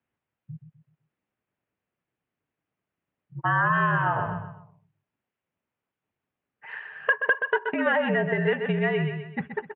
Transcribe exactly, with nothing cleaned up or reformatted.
Wow. Imagínate el delfín ahí.